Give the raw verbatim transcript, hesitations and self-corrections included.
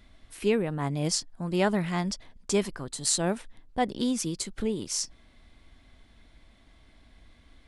Firyaman is, on the other hand, difficult to serve, but easy to please.